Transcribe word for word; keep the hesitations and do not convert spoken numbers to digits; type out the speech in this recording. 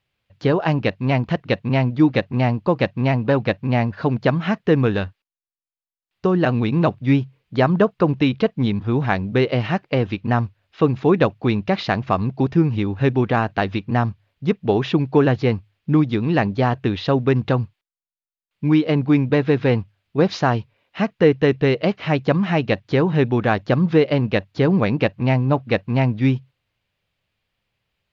Chéo an gạch ngang thách gạch ngang du gạch ngang co gạch ngang beo gạch ngang không chấm html. Tôi là Nguyễn Ngọc Duy, Giám đốc công ty trách nhiệm hữu hạn bê e hát e Việt Nam, phân phối độc quyền các sản phẩm của thương hiệu Hebora tại Việt Nam, giúp bổ sung collagen, nuôi dưỡng làn da từ sâu bên trong. Nguyen Nguyen bê vê vê en, website h t t p s hai chấm hai gạch chéo hebora chấm v n gạch chéo ngoãn gạch ngang ngọc gạch ngang duy.